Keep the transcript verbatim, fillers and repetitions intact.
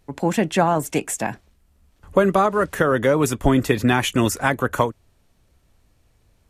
Reporter Giles Dexter. When Barbara Kuriger was appointed National's agriculture